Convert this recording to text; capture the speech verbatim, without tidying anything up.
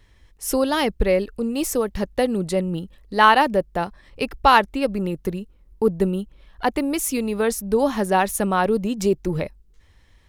ਸੋਲਾਂ ਅਪ੍ਰੈਲ ਉੱਨੀ ਸੌ ਅਠੱਤਰ ਨੂੰ ਜਨਮੀ ਲਾਰਾ ਦੱਤਾ ਇੱਕ ਭਾਰਤੀ ਅਭਿਨੇਤਰੀ, ਉੱਦਮੀ ਅਤੇ ਮਿਸ ਯੂਨੀਵਰਸ ਦੋ ਹਜ਼ਾਰ ਸਮਾਰੋਹ ਦੀ ਜੇਤੂ ਹੈ।